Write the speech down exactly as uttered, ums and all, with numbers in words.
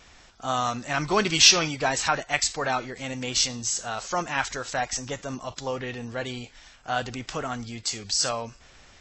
Um, and I'm going to be showing you guys how to export out your animations uh, from After Effects and get them uploaded and ready uh, to be put on YouTube. So